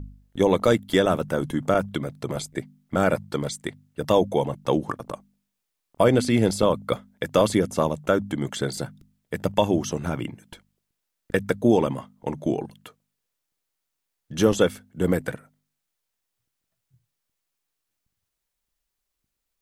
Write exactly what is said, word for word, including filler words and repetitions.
jolla kaikki elävä täytyy päättymättömästi, määrättömästi ja taukoamatta uhrata. Aina siihen saakka, että asiat saavat täyttymyksensä, että pahuus on hävinnyt, että kuolema on kuollut. Joseph de Maistre.